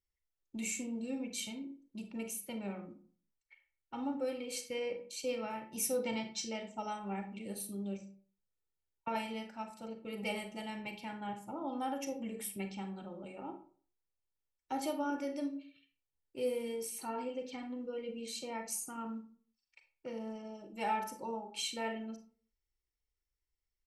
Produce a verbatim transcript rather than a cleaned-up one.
düşündüğüm için gitmek istemiyorum. Ama böyle işte şey var, I S O denetçileri falan var biliyorsundur. Aylık, haftalık böyle denetlenen mekanlar falan. Onlar da çok lüks mekanlar oluyor. Acaba dedim e, sahilde kendim böyle bir şey açsam e, ve artık o kişilerle nasıl...